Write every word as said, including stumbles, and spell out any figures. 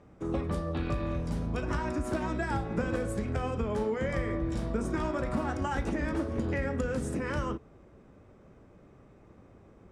But I just found out that it's the other way. There's nobody quite like him in this town.